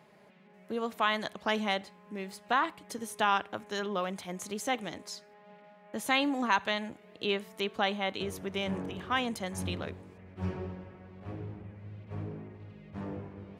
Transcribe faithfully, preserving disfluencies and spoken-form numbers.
we will find that the playhead moves back to the start of the low intensity segment. The same will happen if the playhead is within the high intensity loop.